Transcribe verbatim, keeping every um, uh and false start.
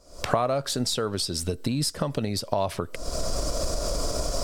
products and services that these companies offer